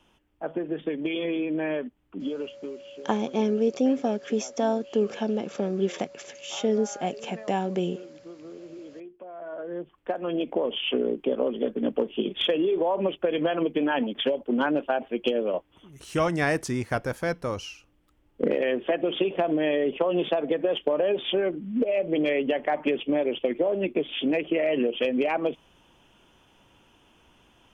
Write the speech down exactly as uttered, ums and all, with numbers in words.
I am waiting for Crystal to come back from Reflections at Keppel Bay. Κανονικός καιρός για την εποχή. Σε λίγο όμως περιμένουμε την Άνοιξη, όπου να είναι θα έρθει και εδώ. Χιόνια έτσι είχατε φέτος? Ε, φέτος είχαμε χιόνισε αρκετές φορές, έμεινε για κάποιες μέρες το χιόνι και στη συνέχεια έλειωσε. Ενδιάμεσα